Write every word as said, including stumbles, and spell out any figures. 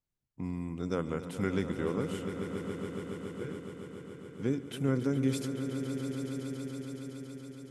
Hmm, ne derler? Tünele giriyorlar. Ve tünelden geçtik.